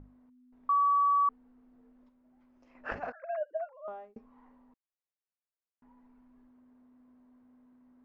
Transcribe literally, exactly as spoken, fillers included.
Ха-ха, давай.